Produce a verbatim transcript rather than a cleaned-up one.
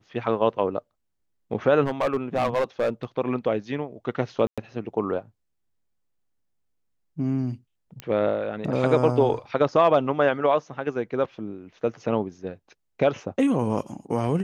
في حاجه غلط او لا. وفعلا هم قالوا ان في حاجه مم. غلط، فانت اختار اللي انتوا عايزينه، وكده كده السؤال ده هيتحسب لكله يعني. مم. فيعني حاجه برضو آه. حاجه صعبه ان هم يعملوا اصلا حاجه زي كده في ال- في ثالثه ثانوي بالذات. كارثه. ايوه، وهقول